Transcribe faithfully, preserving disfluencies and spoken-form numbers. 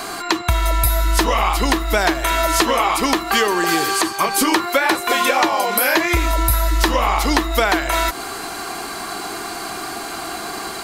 Drop. Too fast. Drop. Too furious. I'm too fast for y'all, man. Drop. Too fast.